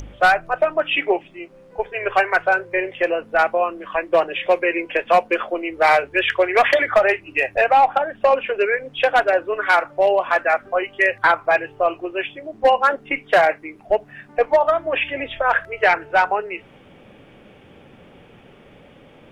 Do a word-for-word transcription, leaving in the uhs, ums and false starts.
بعد مثلا ما چی گفتیم؟ گفتیم میخوایم مثلا بریم کلاس زبان، میخوایم دانشگاه بریم، کتاب بخونیم، ورزش کنیم و خیلی کارهای دیگه. و آخر سال شده ببینیم چقدر از اون حرفا و هدفهایی که اول سال گذاشتیم و واقعا تیک کردیم. خب واقعا مشکل هیچ وقت میگم زمان نیست.